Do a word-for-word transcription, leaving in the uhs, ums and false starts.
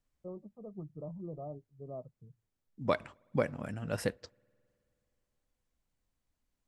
Preguntas sobre cultura general del arte. Bueno, bueno, bueno, lo acepto.